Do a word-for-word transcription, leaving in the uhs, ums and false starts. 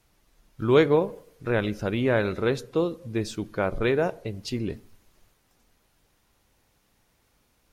Luego realizaría el resto de su carrera en Chile.